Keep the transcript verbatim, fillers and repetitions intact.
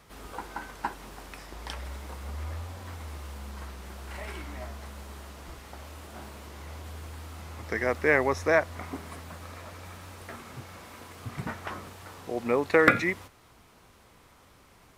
What they got there? What's that? Old military Jeep?